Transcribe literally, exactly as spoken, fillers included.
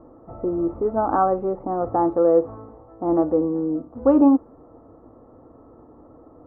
the seasonal allergies here in Los Angeles, and I've been waiting